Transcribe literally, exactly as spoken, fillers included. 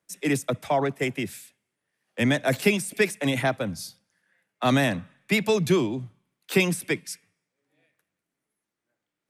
it is authoritative. Amen. A king speaks and it happens. Amen. People do, king speaks.